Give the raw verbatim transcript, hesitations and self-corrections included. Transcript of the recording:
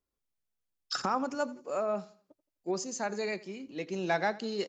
हाँ मतलब अ, कोशिश हर जगह की, लेकिन लगा कि